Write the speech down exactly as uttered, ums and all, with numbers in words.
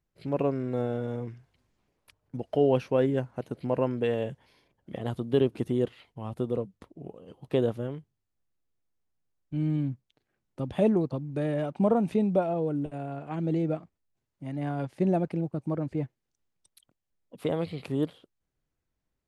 تتمرن آه، بقوة شوية، هتتمرن ب يعني هتتضرب كتير وهتضرب و- وكده، فاهم؟ امم. طب حلو. طب آه، اتمرن فين بقى ولا اعمل ايه بقى؟ يعني فين الاماكن اللي ممكن اتمرن فيها؟ في اماكن كتير.